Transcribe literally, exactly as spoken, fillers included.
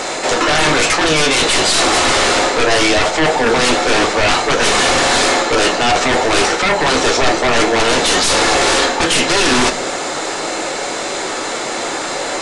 The diameter is twenty-eight inches with a uh, focal length of, uh, with a, with a, not focal length, the focal length is one point eight one inches. What you do